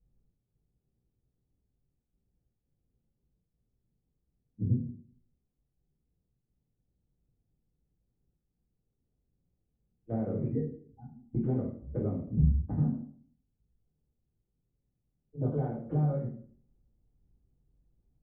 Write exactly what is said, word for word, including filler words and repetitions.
Ujú. Claro, y, que- y claro, perdón. Ajá. No, claro, claro,